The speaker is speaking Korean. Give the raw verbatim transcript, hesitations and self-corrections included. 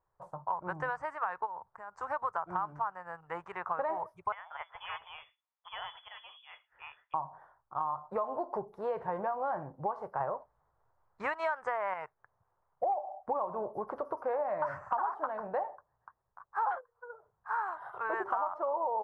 어, 몇 응. 대면 세지 말고 그냥 쭉 해보자. 다음 응. 판에는 내기를 걸고 그래? 이번 어, 어, 영국 국기의 별명은 무엇일까요? 유니언잭. 어? 뭐야, 너 왜 이렇게 똑똑해? 다 맞추네, 근데? 왜 다 나, 맞춰?